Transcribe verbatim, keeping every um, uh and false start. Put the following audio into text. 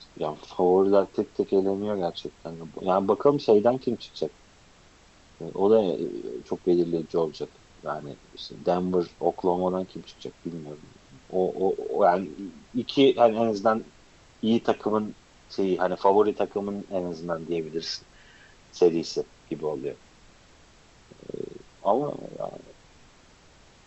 Yani favoriler tek tek eleniyor gerçekten. Yani bakalım şeyden kim çıkacak. O da çok belirleyici olacak. Yani işte Denver, Oklahoma'dan kim çıkacak bilmiyorum. O, o, o yani iki hani en azından iyi takımın şeyi hani favori takımın en azından diyebilirsin serisi gibi oluyor. Ee, ama yani